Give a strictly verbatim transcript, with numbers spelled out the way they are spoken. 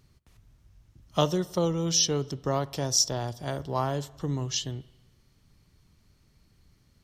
Other photos showed the broadcast staff at live promotion.